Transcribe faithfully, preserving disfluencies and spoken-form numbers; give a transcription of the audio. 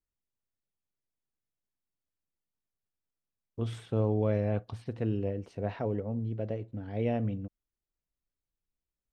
بص، هو قصة ال- السباحة والعوم دي بدأت معايا من